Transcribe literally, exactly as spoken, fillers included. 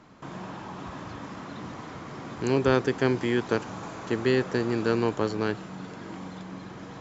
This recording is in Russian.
ну да ты компьютер тебе это не дано познать